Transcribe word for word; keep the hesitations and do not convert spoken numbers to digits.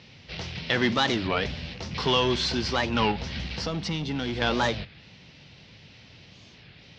Everybody's right. Close is like no. Some teams, you know, you have like